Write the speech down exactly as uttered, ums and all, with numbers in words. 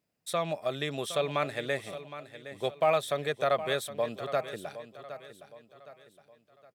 କସମ ଅଲି ମୁସଲମାନ ହେଲେ ହେଁ ଗୋପାଳ ସଙ୍ଗେ ତାର ବେଶ୍ ବନ୍ଧୁତା ଥିଲା ।